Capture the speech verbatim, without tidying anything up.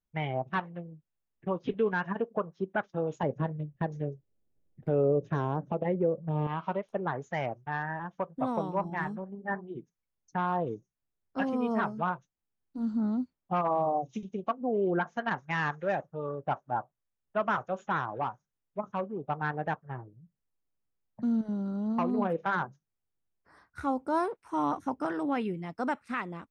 แหมพันหนึ่งเธอคิดดูนะถ้าทุกคนคิดแบบเธอใส่พันหนึ่งพันหนึ่งเธอคะเขาได้เยอะนะเขาได้เป็นหลายแสนนะคนหรต่อคนร่วมงานอนู่นนี่นั่นอีกใช่เแล้วทีนี้ถามออว่าอือฮึเออจริงๆต้องดูลักษณะงานด้วยอ่ะเธอกับแบบเจ้าบ่าวเจ้าสาวอ่ะว่าเขาอยู่ประมาณระดับไหนอืเขารวยมป่ะเขาก็พอเขาก็รวยอยู่นะก็แบบฐานะ